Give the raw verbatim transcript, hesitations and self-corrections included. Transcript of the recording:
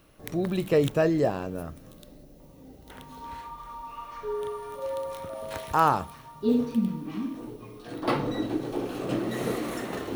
Repubblica Italiana. A.